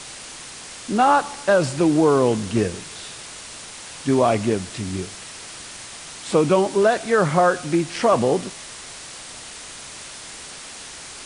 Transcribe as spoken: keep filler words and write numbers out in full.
Not as the world gives, do I give to you. So don't let your heart be troubled,